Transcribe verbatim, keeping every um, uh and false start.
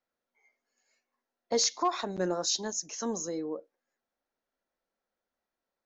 Acku ḥemmleɣ ccna seg temẓi-w.